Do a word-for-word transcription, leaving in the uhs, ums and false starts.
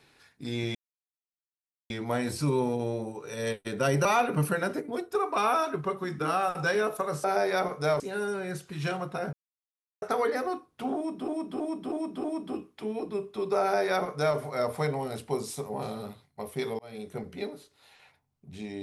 E, e- mas o, é, daí dá, para Fernanda tem muito trabalho para cuidar. Daí ela fala assim, "Ai, a- da- assim, ah, esse pijama tá, tá olhando tudo, tudo, tudo, tudo, tudo. Aí a- ela foi numa exposição, uma, uma feira lá em Campinas, de